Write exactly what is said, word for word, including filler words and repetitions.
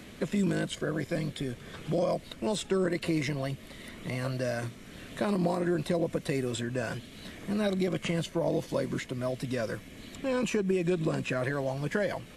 a few minutes for everything to boil, and I'll stir it occasionally and uh, kind of monitor until the potatoes are done. And that'll give a chance for all the flavors to meld together. And it should be a good lunch out here along the trail.